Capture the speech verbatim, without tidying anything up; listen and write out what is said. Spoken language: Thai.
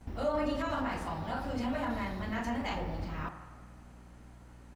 เออมากินข้าวตอนบ่ายสองแล้วคือฉันไปทำงานมันนัดฉันตั้งแต่หกโมงเช้า